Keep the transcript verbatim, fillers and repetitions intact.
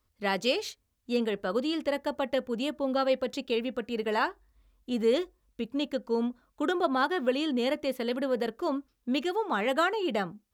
ராஜேஷ், எங்கள் பகுதியில் திறக்கப்பட்ட புதிய பூங்காவைப் பற்றி கேள்விப்பட்டீர்களா? இது பிக்னிக்குக்கும் குடும்பமாக வெளியில் நேரத்தை செலவிடுவதற்கும் மிகவும் அழகான இடம்.